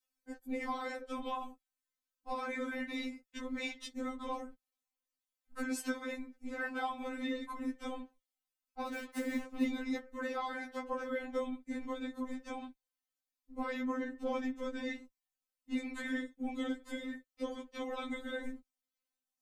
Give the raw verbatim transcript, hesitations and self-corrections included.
at the end of the wall. Are you ready to meet your God? கிறிஸ்துவின் இரண்டாம் வருகையை குறித்தும் அதற்கு நீங்கள் எப்படி ஆயத்தப்பட வேண்டும் என்பதை குறித்தும் பைபிள் போதிப்பதை இங்கு உங்களுக்கு தொகுத்து வழங்குகிறேன்.